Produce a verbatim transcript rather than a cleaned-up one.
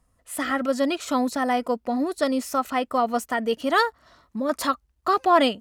सार्वजनिक शौचालयको पहुँच अनि सफाइको अवस्था देखेर म छक्क परेँ।